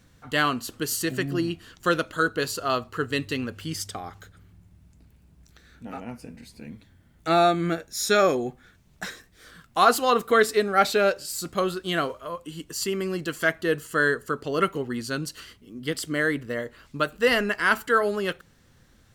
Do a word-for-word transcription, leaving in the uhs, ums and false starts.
down specifically Ooh. for the purpose of preventing the peace talk. No, that's interesting. Um, so Oswald, of course, in Russia, suppose you know, he seemingly defected for, for political reasons, gets married there. But then, after only a